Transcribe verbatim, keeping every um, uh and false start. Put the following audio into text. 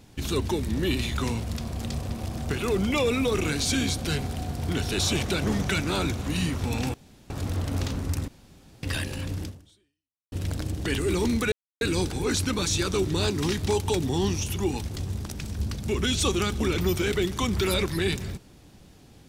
Hizo conmigo. Pero no lo resisten. Necesitan un canal vivo. Pero el hombre lobo es demasiado humano y poco monstruo. Por eso Drácula no debe encontrarme.